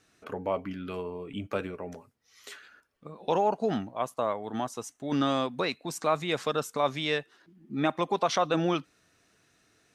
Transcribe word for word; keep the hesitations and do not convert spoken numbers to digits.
probabil Imperiul Roman. Or, oricum, asta urma să spun, băi, cu sclavie, fără sclavie, mi-a plăcut așa de mult